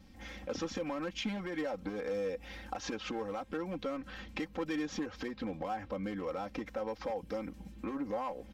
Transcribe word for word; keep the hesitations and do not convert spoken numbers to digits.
Essa semana tinha vereador, é, assessor lá perguntando o que, que poderia ser feito no bairro para melhorar, o que estava faltando. Lourival,